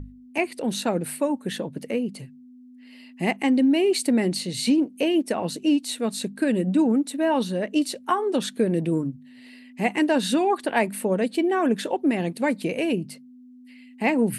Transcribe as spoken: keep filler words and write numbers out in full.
echt ons zouden focussen op het eten. Hè, en de meeste mensen zien eten als iets wat ze kunnen doen, terwijl ze iets anders kunnen doen. Hè, en dat zorgt er eigenlijk voor dat je nauwelijks opmerkt wat je eet. Hè, hoe